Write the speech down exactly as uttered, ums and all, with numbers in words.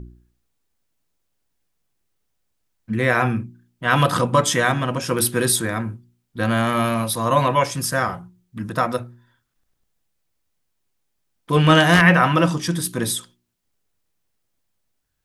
ليه يا عم؟ يا عم ما تخبطش يا عم، انا بشرب اسبريسو يا عم. ده انا سهران اربعة وعشرين ساعة بالبتاع ده. طول ما انا قاعد عمال اخد شوت اسبريسو.